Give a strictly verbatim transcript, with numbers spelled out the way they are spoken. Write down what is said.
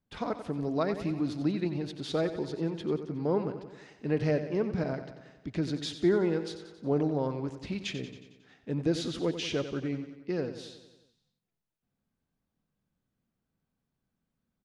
taught from the life he was leading his disciples into at the moment, and it had impact because experience went along with teaching. And this is what shepherding is.